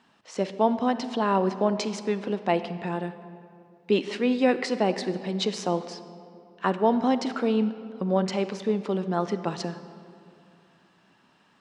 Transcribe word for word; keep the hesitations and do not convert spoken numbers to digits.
Sift one pint of flour with one teaspoonful of baking powder. Beat three yolks of eggs with a pinch of salt. Add one pint of cream and one tablespoonful of melted butter.